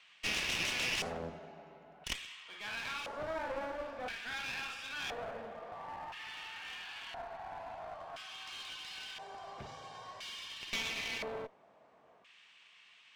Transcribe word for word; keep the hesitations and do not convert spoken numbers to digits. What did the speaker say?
We got a house. Got a crowded house tonight.